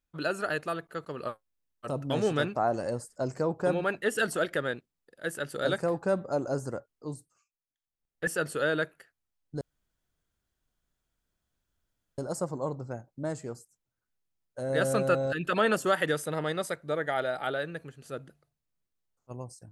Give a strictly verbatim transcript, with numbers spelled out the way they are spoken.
الازرق هيطلع لك كوكب الارض. طب ماشي، طب عموما تعالى يا اسطى، الكوكب عموما اسال سؤال كمان. اسال سؤالك. الكوكب الازرق، اصبر. اسال سؤالك. للاسف الارض فعلا. ماشي يا اسطى. يا اسطى انت آه انت ماينس واحد يا اسطى، انا هماينسك درجه على على انك مش مصدق. خلاص يعني.